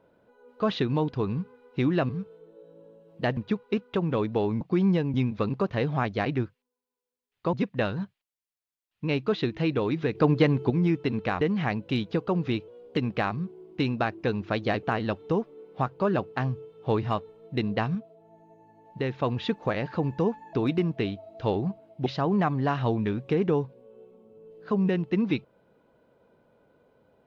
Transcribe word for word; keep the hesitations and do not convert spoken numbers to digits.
Có sự mâu thuẫn, hiểu lầm. Đã chút ít trong nội bộ quý nhân nhưng vẫn có thể hòa giải được. Có giúp đỡ. Ngày có sự thay đổi về công danh cũng như tình cảm đến hạn kỳ cho công việc, tình cảm, tiền bạc cần phải giải tài lộc tốt, hoặc có lộc ăn, hội họp, đình đám. Đề phòng sức khỏe không tốt, tuổi Đinh Tỵ, Thổ, sáu năm La Hầu nữ kế đô. Không nên tính việc